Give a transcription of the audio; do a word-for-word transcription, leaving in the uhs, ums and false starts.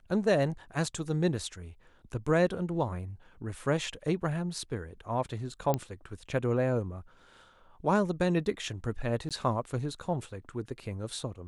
And then, as to the ministry, the bread and wine refreshed Abraham's spirit after his conflict with Chedorlaomer, while the benediction prepared his heart for his conflict with the king of Sodom.